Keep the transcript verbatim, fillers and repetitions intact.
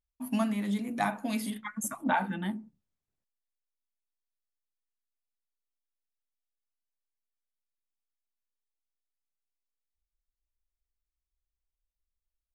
maneira de lidar com isso de forma saudável, né?